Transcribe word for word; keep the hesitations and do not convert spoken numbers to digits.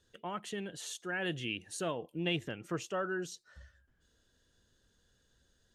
auction strategy. So, Nathan, for starters,